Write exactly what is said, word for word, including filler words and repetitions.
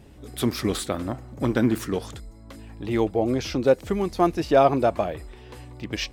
zum Schluss dann, ne? Und dann die Flucht. Leo Bong ist schon seit fünfundzwanzig Jahren dabei. Die